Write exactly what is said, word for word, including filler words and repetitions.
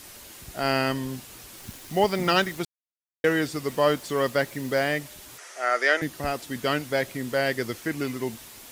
Um, more than ninety percent of the areas of the boats are vacuum bagged. Uh, the only parts we don't vacuum bag are the fiddly little